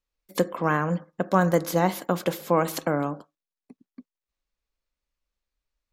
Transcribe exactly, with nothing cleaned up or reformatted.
the crown upon the death of the fourth Earl.